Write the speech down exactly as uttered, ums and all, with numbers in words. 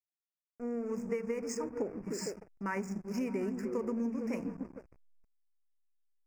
os deveres são poucos, mas direito todo mundo tem.